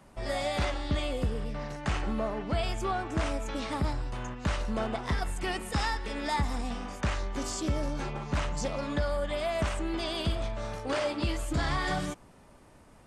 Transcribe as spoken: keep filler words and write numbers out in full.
Lately, I'm always one glance behind. I'm on the outskirts of your life, but you don't notice me when you smile.